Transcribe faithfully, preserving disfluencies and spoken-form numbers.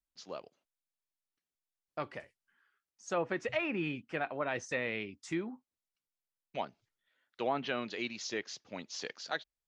level. Okay. So if it's eighty, can I, would I say two? One. DeJuan Jones, eighty-six point six. Actually,